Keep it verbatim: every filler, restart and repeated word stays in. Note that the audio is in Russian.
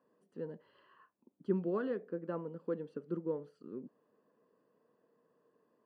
Тем более, когда мы находимся в другом